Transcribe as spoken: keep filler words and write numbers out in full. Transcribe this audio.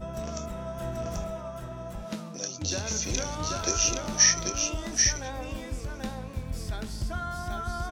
Найди фильм «Ты живущий».